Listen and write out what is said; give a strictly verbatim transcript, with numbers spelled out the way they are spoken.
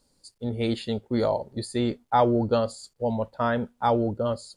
in Haitian Creole. You say arrogance one more time, arrogance.